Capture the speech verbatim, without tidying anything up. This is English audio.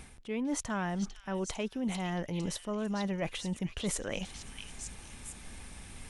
During this time, I will take you in hand and you must follow my directions implicitly.